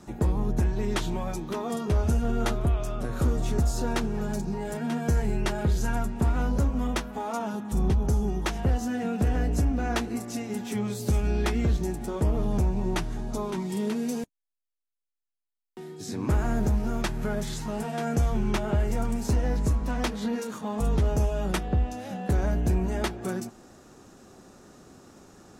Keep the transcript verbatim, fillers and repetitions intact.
Удалишь мой голос, так хочется на дня, и наш запал давно потух. Я знаю, для тебя эти чувства лишь не то. Oh, yeah. Зима давно прошла, но в моем сердце так же холод. Как ты не под...